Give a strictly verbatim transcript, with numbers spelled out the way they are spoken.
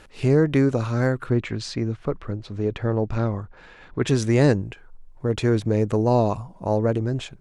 Here do the higher creatures see the footprints of the eternal power, which is the end, whereto is made the law already mentioned.